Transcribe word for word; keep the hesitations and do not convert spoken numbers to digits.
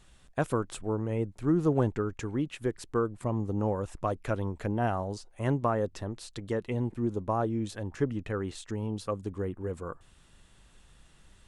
Efforts were made through the winter to reach Vicksburg from the north by cutting canals and by attempts to get in through the bayous and tributary streams of the Great River.